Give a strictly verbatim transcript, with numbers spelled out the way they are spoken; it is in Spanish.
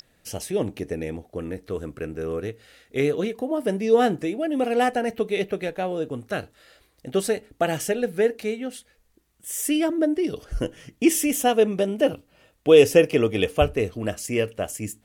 que tenemos con estos emprendedores. Eh, Oye, ¿cómo has vendido antes? Y bueno, y me relatan esto que, esto que acabo de contar. Entonces, para hacerles ver que ellos sí han vendido y sí saben vender. Puede ser que lo que les falte es una cierta